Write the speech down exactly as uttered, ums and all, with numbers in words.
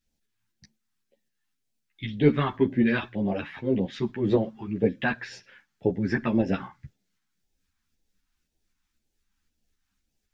Il devint populaire pendant la Fronde en s'opposant aux nouvelles taxes proposées par Mazarin.